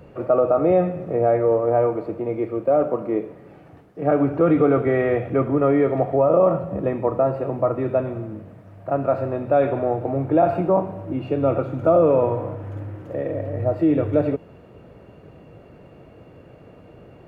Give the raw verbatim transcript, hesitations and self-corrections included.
Disfrutarlo también, es algo, es algo que se tiene que disfrutar porque es algo histórico lo que, lo que uno vive como jugador, la importancia de un partido tan, tan trascendental como, como un clásico, y yendo al resultado, eh, es así, los clásicos